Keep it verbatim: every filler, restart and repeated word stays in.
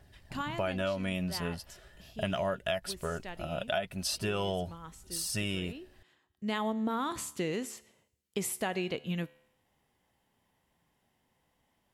by no means as an art expert. Uh, I can still see. Degree. Now, a master's is studied at university.